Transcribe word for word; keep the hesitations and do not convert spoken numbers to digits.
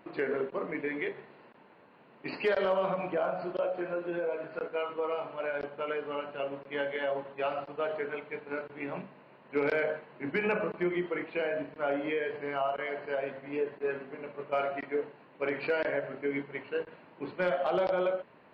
Channel पर मिलेंगे। इसके अलावा हम ज्ञान सुधा चैनल जो है राज्य सरकार द्वारा हमारे आयुक्तालय द्वारा चालू किया गया, उस ज्ञान सुधा चैनल के तहत भी हम जो है विभिन्न प्रतियोगी परीक्षाएं जिसमें आई ए एस है, आर एस है, आई पी एस है, विभिन्न प्रकार की जो परीक्षाएं हैं प्रतियोगी परीक्षाएं, उसमें अलग अलग